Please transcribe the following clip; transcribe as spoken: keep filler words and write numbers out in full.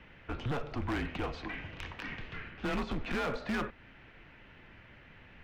Lätt att breaka alltså. Det enda som krävs är att